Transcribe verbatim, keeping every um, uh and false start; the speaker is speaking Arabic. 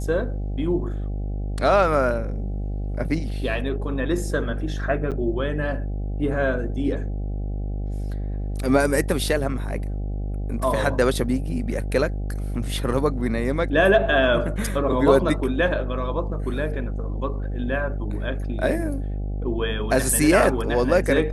لسه بيور اه ما مفيش. يعني كنا لسه ما فيش حاجة جوانا فيها دقيقة. ما ما انت مش شايل هم حاجه. انت في حد يا اه باشا بيجي بياكلك بيشربك بينيمك لا لا آه، رغباتنا وبيوديك. كلها رغباتنا كلها كانت رغبات اللعب واكل ايوه و- وان احنا نلعب اساسيات وان احنا والله كانت نذاكر